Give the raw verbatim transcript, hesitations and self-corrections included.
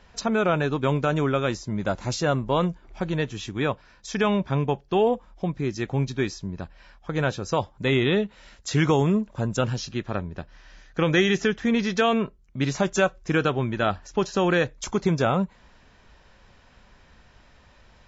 참여란에도 명단이 올라가 있습니다. 다시 한번 확인해 주시고요. 수령 방법도 홈페이지에 공지되어 있습니다. 확인하셔서 내일 즐거운 관전하시기 바랍니다. 그럼 내일 있을 트위니지전 미리 살짝 들여다봅니다. 스포츠 서울의 축구팀장